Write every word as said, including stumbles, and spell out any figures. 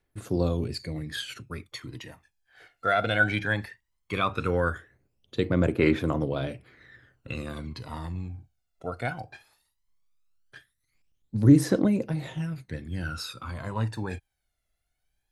flow is going straight to the gym. Grab an energy drink, get out the door, take my medication on the way, and um, work out. Recently, I have been, yes. I, I like to wake